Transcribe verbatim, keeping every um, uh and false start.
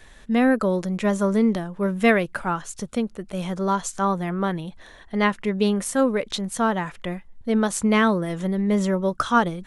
Marigold and Dressalinda were very cross to think that they had lost all their money, and after being so rich and sought after, they must now live in a miserable cottage.